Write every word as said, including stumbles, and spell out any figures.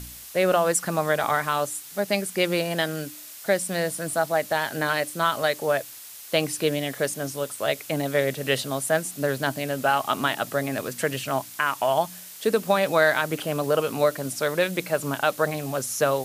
they would always come over to our house for Thanksgiving and Christmas and stuff like that. Now, it's not like what Thanksgiving and Christmas looks like in a very traditional sense. There's nothing about my upbringing that was traditional at all, to the point where I became a little bit more conservative because my upbringing was so